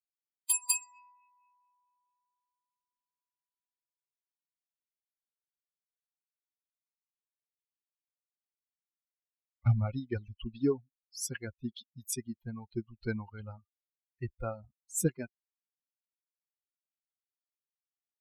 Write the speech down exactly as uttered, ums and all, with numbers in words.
Amari galdetu dio, zergatik hitz egiten ote duten horrela, eta zergatik